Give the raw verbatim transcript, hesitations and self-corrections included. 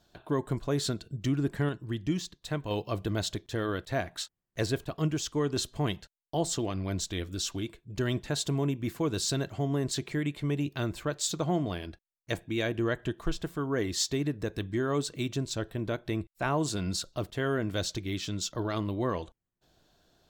grow complacent due to the current reduced tempo of domestic terror attacks. As if to underscore this point, also on Wednesday of this week, during testimony before the Senate Homeland Security Committee on threats to the homeland, F B I Director Christopher Wray stated that the Bureau's agents are conducting thousands of terror investigations around the world.